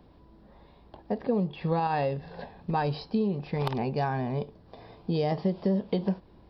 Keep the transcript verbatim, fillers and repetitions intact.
Let's go and drive my steam train I got in it. Yes, it's a, it's a